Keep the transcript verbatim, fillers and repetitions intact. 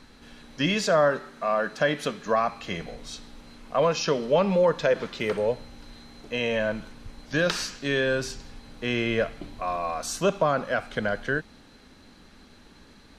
These are, are types of drop cables. I want to show one more type of cable, and this is a uh, slip-on F connector.